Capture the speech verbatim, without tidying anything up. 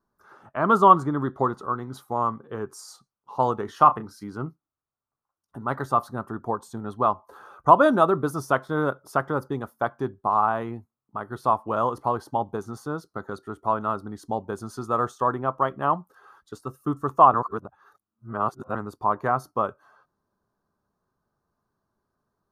Amazon is going to report its earnings from its holiday shopping season, and Microsoft's going to have to report soon as well. Probably another business sector sector that's being affected by Microsoft well is probably small businesses, because there's probably not as many small businesses that are starting up right now. Just a food for thought or that in this podcast, but